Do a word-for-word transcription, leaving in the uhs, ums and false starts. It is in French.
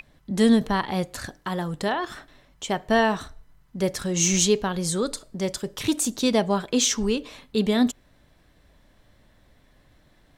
de ne pas être à la hauteur, tu as peur d'être jugé par les autres, d'être critiqué, d'avoir échoué, eh bien